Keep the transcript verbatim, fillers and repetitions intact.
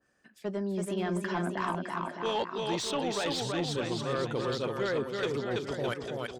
for the museum for the comes museum out. Well, the civil rights movement in America was a very pivotal point.